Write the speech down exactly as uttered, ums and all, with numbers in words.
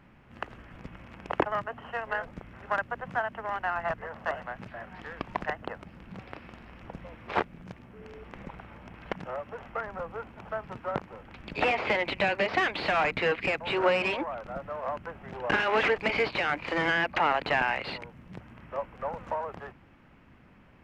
Hello, Mister Schumann. You want to put the senator on now? I have Miz Famer. Thank you. Uh, Miz Famer, this is Senator Douglas. Yes, Senator Douglas. I'm sorry to have kept you waiting. All right. I know how busy you are. I was with Missus Johnson, and I apologize. No, no apology.